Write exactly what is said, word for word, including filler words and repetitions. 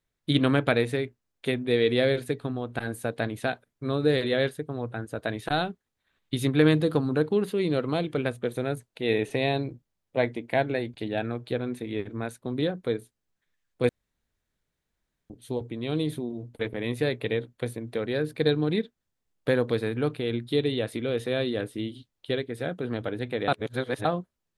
y no me parece que debería verse como tan satanizada, no debería verse como tan satanizada y simplemente como un recurso y normal, pues las personas que desean practicarla y que ya no quieran seguir más con vida, pues su opinión y su preferencia de querer, pues en teoría es querer morir, pero pues es lo que él quiere y así lo desea y así quiere que sea, pues me parece que debería haberse rezado